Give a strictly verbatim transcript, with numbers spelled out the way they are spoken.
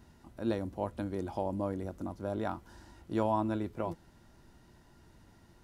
lejonparten vill ha möjligheten att välja. Jag och Anneli pratar